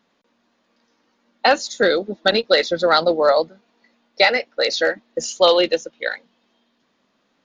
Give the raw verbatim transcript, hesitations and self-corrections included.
As true with many glaciers around the world, Gannett Glacier is slowly disappearing.